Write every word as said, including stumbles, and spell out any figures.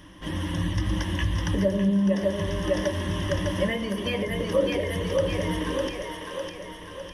Sudah meninggal, sudah meninggal. Ada di sini, ada di sini, ada di sini, ada di sini.